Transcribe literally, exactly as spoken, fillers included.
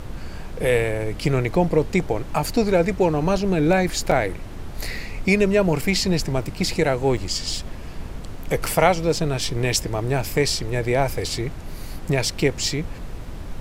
ε, κοινωνικών προτύπων, αυτό δηλαδή που ονομάζουμε lifestyle. Είναι μια μορφή συναισθηματικής χειραγώγησης. Εκφράζοντας ένα συναίσθημα, μια θέση, μια διάθεση, μια σκέψη,